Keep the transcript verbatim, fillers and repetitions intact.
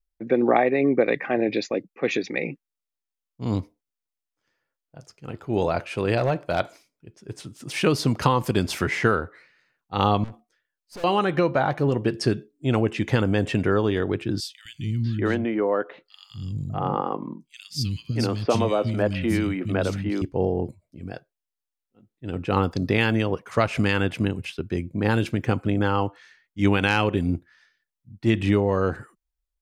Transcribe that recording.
than riding, but it kind of just like pushes me. Mm. That's kind of cool, actually. I like that. It's, it's, it shows some confidence for sure. Um, so I want to go back a little bit to, you know, what you kind of mentioned earlier, which is you're in New York. You're in New York. Um, um, you know, some of us you, met you. You've met a few people. You met, you know, Jonathan Daniel at Crush Management, which is a big management company now. You went out and did your